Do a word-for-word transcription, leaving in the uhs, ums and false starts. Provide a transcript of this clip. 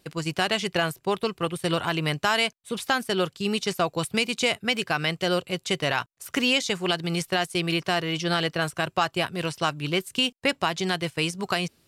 depozitarea și transportul produselor alimentare, substanțelor chimice sau cosmetice, medicamentelor, et cetera, scrie șeful Administrației Militare Regionale Transcarpatia, Miroslav Bilețchi, pe pagina de Facebook a